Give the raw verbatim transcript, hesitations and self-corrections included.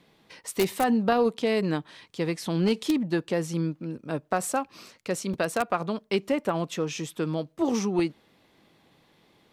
Stéphane Bahoken, qui avec son équipe de Kasim Passa, Kassim Passa, pardon, était à Antioche justement pour jouer.